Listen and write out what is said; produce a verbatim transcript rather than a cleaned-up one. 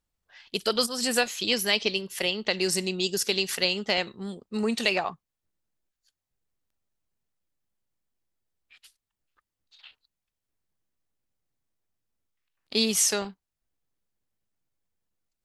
E todos os desafios, né, que ele enfrenta ali, os inimigos que ele enfrenta, é mu- muito legal. Isso.